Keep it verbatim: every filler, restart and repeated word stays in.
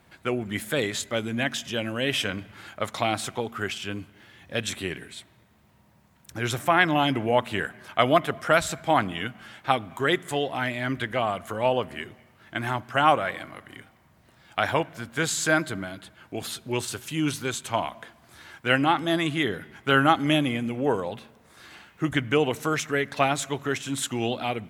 that will be faced by the next generation of classical Christian educators. There's a fine line to walk here. I want to press upon you how grateful I am to God for all of you and how proud I am of you. I hope that this sentiment will, will suffuse this talk. There are not many here, there are not many in the world who could build a first-rate classical Christian school out of